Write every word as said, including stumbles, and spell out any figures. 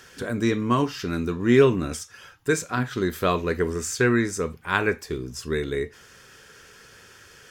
And the emotion and the realness, this actually felt like it was a series of attitudes, really.